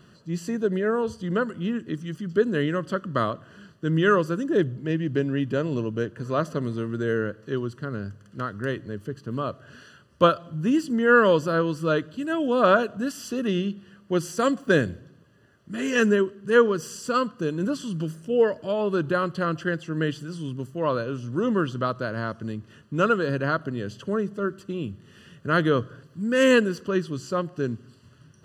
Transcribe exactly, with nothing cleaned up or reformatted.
Do you see the murals? Do you remember? You, if, you, if you've been there, you know what I'm talking about. The murals, I think they've maybe been redone a little bit because last time I was over there, it was kind of not great, and they fixed them up. But these murals, I was like, you know what? This city was something. Man, there, there was something. And this was before all the downtown transformation. This was before all that. There was rumors about that happening. None of it had happened yet. It's twenty thirteen. And I go, man, this place was something.